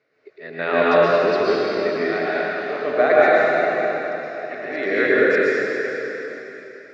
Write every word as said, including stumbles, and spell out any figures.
And now, uh, this was welcome back. Happy New Year.